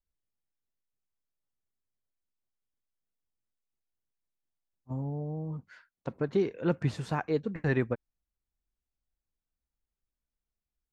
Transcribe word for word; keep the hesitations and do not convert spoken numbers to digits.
Oh, tapi lebih susah itu daripada